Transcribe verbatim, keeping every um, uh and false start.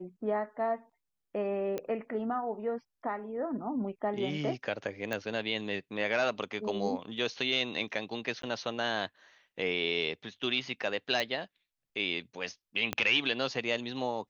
paradisíacas. Eh, el clima, obvio, es cálido, ¿no? Muy Y caliente. Cartagena suena bien, me, me agrada porque Sí. como yo estoy en, en Cancún, que es una zona eh, pues turística de playa, eh, pues increíble, ¿no? Sería el mismo